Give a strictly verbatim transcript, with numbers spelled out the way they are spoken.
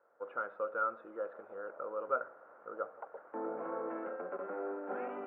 We'll try and slow it down so you guys can hear it a little better. Here we go.